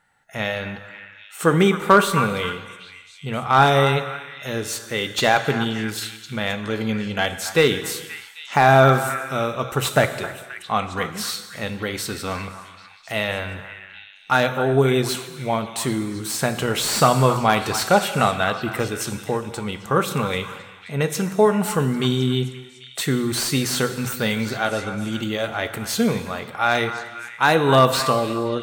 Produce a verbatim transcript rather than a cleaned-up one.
And for me personally, you know, I, as a Japanese man living in the United States, have a, a perspective on race and racism, and I always want to center some of my discussion on that because it's important to me personally, and it's important for me to see certain things out of the media I consume. Like, I I love Star Wars.